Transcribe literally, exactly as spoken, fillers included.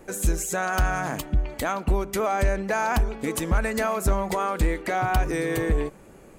Sign, young go to I and die. It's man in your own crowd, they car.